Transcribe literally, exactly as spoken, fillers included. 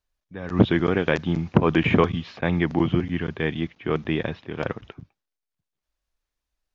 در روزگار قدیم پادشاهی سنگ بزرگی را در یک جادهی اصلی قرار داد.